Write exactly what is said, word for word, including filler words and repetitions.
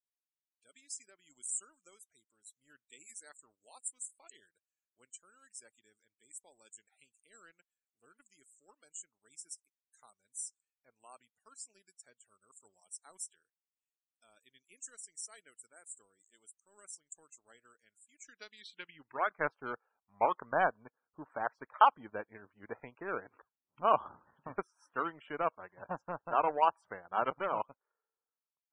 W C W was served those papers mere days after Watts was fired, when Turner executive and baseball legend Hank Aaron learned of the aforementioned racist comments and lobbied personally to Ted Turner for Watts' ouster. Uh, in an interesting side note to that story, it was Pro Wrestling Torch writer and future W C W broadcaster Mark Madden who faxed a copy of that interview to Hank Aaron. Oh. Stirring shit up, I guess. Not a Watts fan, I don't know.